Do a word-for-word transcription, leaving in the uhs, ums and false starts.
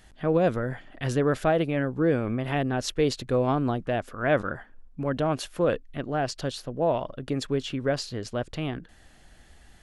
However, as they were fighting in a room, it had not space to go on like that forever. Mordaunt's foot at last touched the wall, against which he rested his left hand.